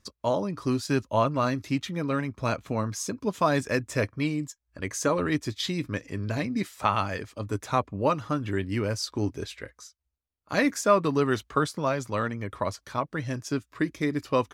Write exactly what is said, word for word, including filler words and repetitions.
all-inclusive online teaching and learning platform simplifies EdTech needs and accelerates achievement in ninety-five of the top one hundred U S school districts. I Excel delivers personalized learning across a comprehensive pre-K through twelve